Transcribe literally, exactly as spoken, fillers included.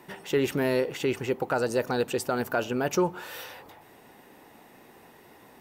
Chcieliśmy, chcieliśmy się pokazać z jak najlepszej strony w każdym meczu.